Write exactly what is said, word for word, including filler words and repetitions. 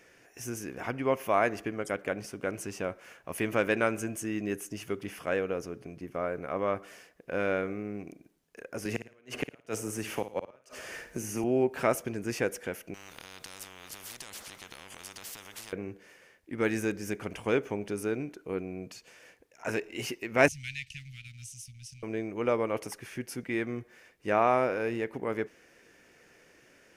Ist es, haben die überhaupt Wahlen? Ich bin mir gerade gar nicht so ganz sicher. Auf jeden Fall, wenn, dann sind sie jetzt nicht wirklich frei oder so, die Wahlen. Aber ähm, also ich hätte aber nicht gedacht, dass es sich vor Ort so krass mit den Sicherheitskräften über diese, diese Kontrollpunkte sind. Und also ich weiß nicht, meine Erklärung war dann, dass es so ein bisschen, um den Urlaubern auch das Gefühl zu geben, ja, äh, hier guck mal, wir